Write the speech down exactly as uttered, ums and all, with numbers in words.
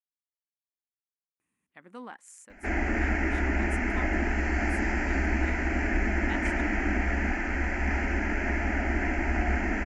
Nevertheless, said Satoshi, we shall once encounter them and see what they can do. Master.